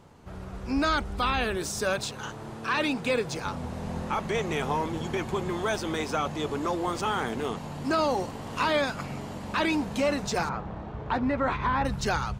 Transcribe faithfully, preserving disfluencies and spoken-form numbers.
Not fired as such. I, I didn't get a job. I've been there, homie. You've been putting them resumes out there, but no one's hiring, huh? No, I, uh, I didn't get a job. I've never had a job.